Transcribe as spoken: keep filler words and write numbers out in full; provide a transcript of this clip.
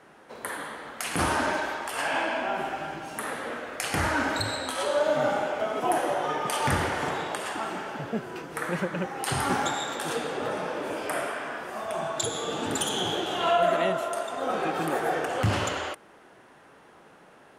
An inch.